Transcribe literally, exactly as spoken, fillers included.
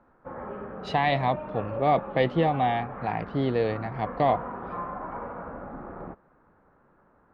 ใช่ครับผมก็ไปเที่ยวมาหลายที่เลยนะครับก็